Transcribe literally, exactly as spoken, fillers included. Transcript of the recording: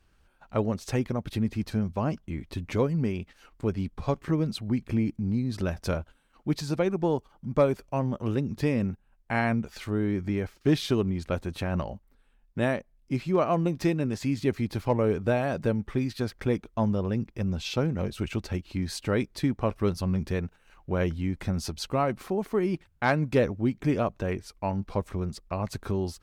I want to take an opportunity to invite you to join me for the Podfluence Weekly newsletter, which is available both on LinkedIn and through the official newsletter channel. Now, if you are on LinkedIn and it's easier for you to follow there, then please just click on the link in the show notes, which will take you straight to Podfluence on LinkedIn, where you can subscribe for free and get weekly updates on Podfluence articles,